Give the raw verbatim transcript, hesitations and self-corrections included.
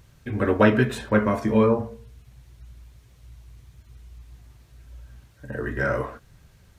I'm going to wipe it, wipe off the oil. There we go.